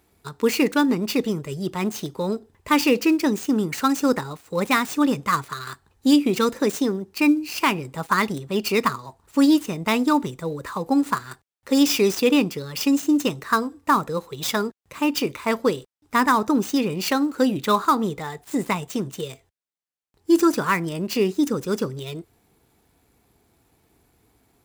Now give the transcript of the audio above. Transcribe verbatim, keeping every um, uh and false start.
啊，不是专门治病的一般气功，它是真正性命双修的佛家修炼大法，以宇宙特性真善忍的法理为指导，辅以简单优美的五套功法，可以使学练者身心健康，道德回升，开智开慧，达到洞悉人生和宇宙浩密的自在境界。一九九二年至一九九九年，